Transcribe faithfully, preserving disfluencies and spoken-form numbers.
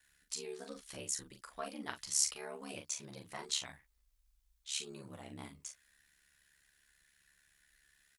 Dear little face would be quite enough to scare away a timid adventure. She knew what I meant.